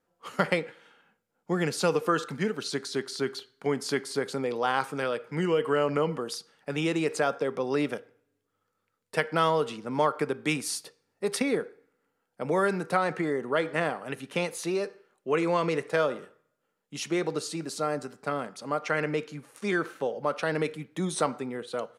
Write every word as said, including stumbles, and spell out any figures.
right? We're going to sell the first computer for six hundred sixty-six point six six, and they laugh and they're like, we like round numbers. And the idiots out there believe it. Technology, the mark of the beast. It's here. And we're in the time period right now. And if you can't see it, what do you want me to tell you? You should be able to see the signs of the times. I'm not trying to make you fearful. I'm not trying to make you do something yourself.